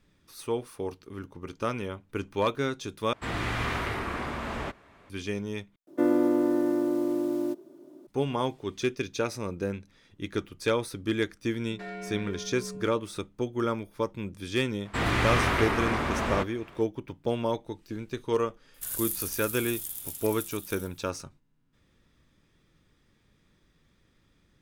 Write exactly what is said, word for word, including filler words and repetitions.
в Солфорд, Великобритания, предполага, че това движение по-малко от четири часа на ден и като цяло са били активни, са имали шест градуса по-голям обхват на движение в тази бедрените стави, отколкото по-малко активните хора, които са сядали по повече от седем часа.